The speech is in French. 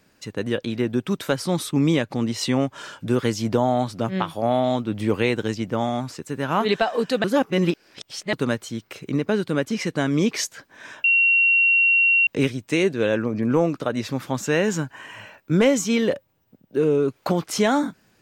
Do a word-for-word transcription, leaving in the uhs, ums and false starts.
C'est-à-dire, il est de toute façon soumis à condition de résidence d'un mmh. parent, de durée de résidence, et cetera. Il n'est pas automatique. automatique. Il n'est pas automatique, c'est un mixte hérité de la, d'une longue tradition française, mais il euh, contient